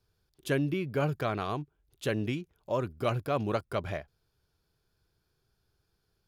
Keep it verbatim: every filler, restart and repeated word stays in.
چنڈی گڑھ کا نام چنڈی اور گڑھ کا مرکب ہے۔